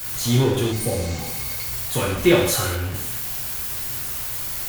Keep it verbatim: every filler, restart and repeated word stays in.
结果就转调成